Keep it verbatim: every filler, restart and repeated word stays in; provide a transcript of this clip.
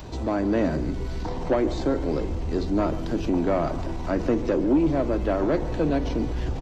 By man, quite certainly, is not touching God. I think that we have a direct connection